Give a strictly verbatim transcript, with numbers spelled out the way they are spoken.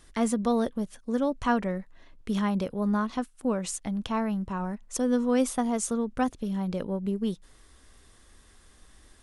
as a bullet with little powder behind it will not have force and carrying power, so the voice that has little breath behind it will be weak.